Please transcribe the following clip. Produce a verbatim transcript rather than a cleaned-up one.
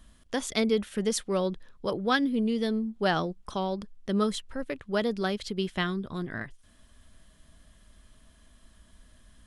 Thus ended for this world what one who knew them well called the most perfect wedded life to be found on earth.